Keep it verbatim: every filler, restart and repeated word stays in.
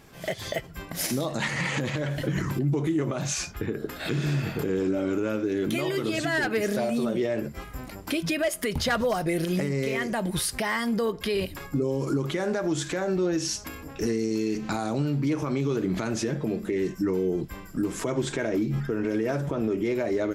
No, un poquillo más. Eh, la verdad. Eh, ¿Qué no, lo pero lleva sí, a Berlín? Todavía... ¿Qué lleva este chavo a Berlín? Eh, ¿Qué anda buscando? ¿Qué? Lo, lo que anda buscando es eh, a un viejo amigo de la infancia, como que lo, lo fue a buscar ahí, pero en realidad cuando llega allá